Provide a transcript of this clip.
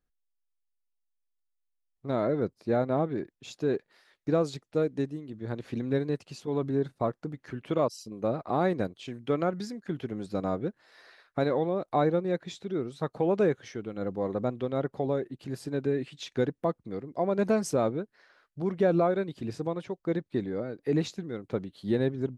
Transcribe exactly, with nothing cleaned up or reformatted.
Ha, evet yani abi işte birazcık da dediğin gibi hani filmlerin etkisi olabilir. Farklı bir kültür aslında. Aynen. Şimdi döner bizim kültürümüzden abi. Hani ona ayranı yakıştırıyoruz. Ha, kola da yakışıyor dönere bu arada. Ben döner kola ikilisine de hiç garip bakmıyorum. Ama nedense abi burgerle ayran ikilisi bana çok garip geliyor. Yani eleştirmiyorum tabii ki. Yenebilir.